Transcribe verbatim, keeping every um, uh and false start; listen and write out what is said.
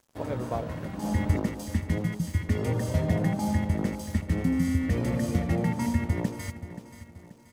for everybody.